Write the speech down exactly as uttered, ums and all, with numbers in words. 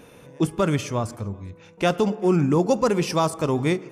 उस पर विश्वास करोगे? क्या तुम उन लोगों पर विश्वास करोगे